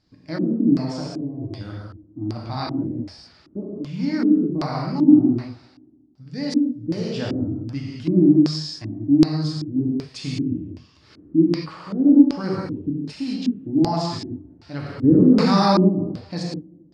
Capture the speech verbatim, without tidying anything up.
Everything else here on the podcast. But here's the bottom line. This day job begins and ends with teaching. The incredible privilege to teach law students at a very high level has